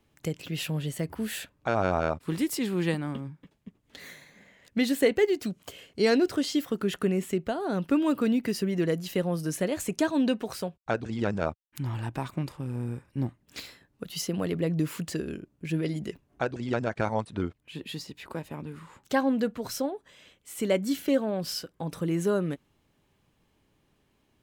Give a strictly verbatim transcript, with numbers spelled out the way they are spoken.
Peut-être lui changer sa couche. Ah là là. Vous le dites si je vous gêne. Hein. Mais je ne savais pas du tout. Et un autre chiffre que je ne connaissais pas, un peu moins connu que celui de la différence de salaire, c'est quarante-deux pour cent. Adriana. Non, là par contre, euh, non. Bon, tu sais, moi, les blagues de foot, euh, je valide. Adriana, quarante-deux. Je ne sais plus quoi faire de vous. quarante-deux pour cent, c'est la différence entre les hommes